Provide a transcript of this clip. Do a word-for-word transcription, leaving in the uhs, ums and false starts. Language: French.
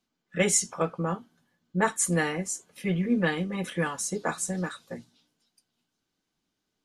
Réciproquement, Martinès fut lui-même influencé par Saint-Martin.